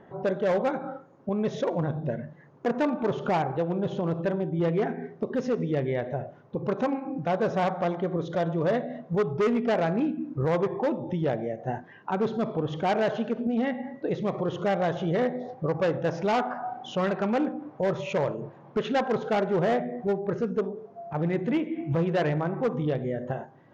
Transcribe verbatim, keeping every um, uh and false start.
उत्तर क्या होगा उन्नीस सौ उनहत्तर। प्रथम पुरस्कार जब उन्नीस सौ उनहत्तर में दिया गया तो किसे दिया गया था? तो प्रथम दादा साहब फाल्के पुरस्कार जो है वो देविका रानी रॉबिक को दिया गया था। अब इसमें पुरस्कार राशि कितनी है? तो इसमें पुरस्कार राशि है रुपए दस लाख, स्वर्ण कमल और शॉल। पिछला पुरस्कार जो है वो प्रसिद्ध अभिनेत्री वहीदा रहमान को दिया गया था।